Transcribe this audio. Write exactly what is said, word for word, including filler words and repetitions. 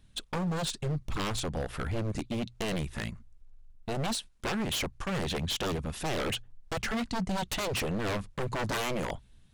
It's almost impossible for him to eat anything. And this very surprising state of affairs attracted the attention of Uncle Daniel.